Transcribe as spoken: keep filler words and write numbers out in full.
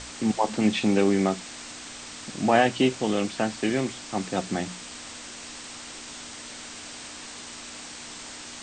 matın içinde uyumak. Bayağı keyif alıyorum. Sen seviyor musun kamp yapmayı?